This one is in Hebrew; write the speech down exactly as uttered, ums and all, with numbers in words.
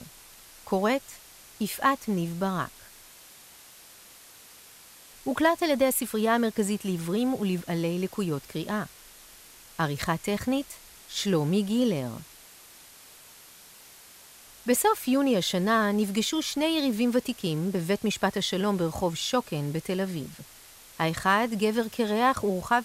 קוראת יפעת ניב ברק. הוקלט על ידי הספרייה המרכזית לעיוורים ולבעלי לקויות קריאה. עריכה טכנית שלומי גילר. בסוף יוני השנה נפגשו שני יריבים ותיקים בבית משפט השלום ברחוב שוקן בתל אביב. האחד, גבר קרח ורחב